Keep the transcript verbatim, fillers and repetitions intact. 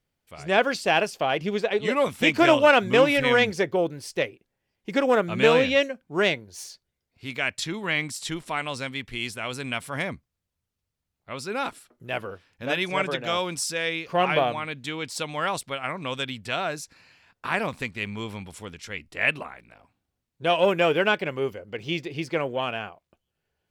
He's never satisfied. He was. You don't think he could have won a million rings at Golden State? He could have won a, a million. million rings. He got two rings, two Finals M V Ps. That was enough for him. That was enough. Never. And That's then he wanted to enough. go and say, Crumb I bum. want to do it somewhere else, but I don't know that he does. I don't think they move him before the trade deadline, though. No, oh, no, they're not going to move him, but he's, he's going to want out.